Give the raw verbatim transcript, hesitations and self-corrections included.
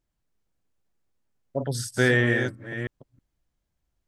No, pues este,